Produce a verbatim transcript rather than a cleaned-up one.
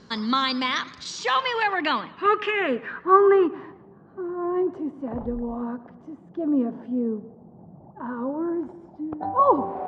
On mind map, show me where we're going. Okay, only oh, I'm too sad to walk. Just give me a few hours. To... Oh,